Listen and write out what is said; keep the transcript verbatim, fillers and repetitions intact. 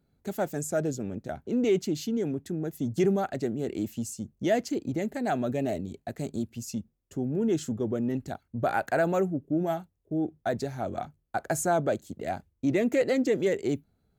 kafafen sada zumunta, inda ya ce shi ne mutum mafi girma a jam'iyyar A P C. Ya ce idan kana magana ne akan A P C, to mu ne shugabanninta, ba a ƙaramar hukuma ko a jiha ba, a ƙasa baki ɗaya. Idan kai ɗan jam'iyyar A P C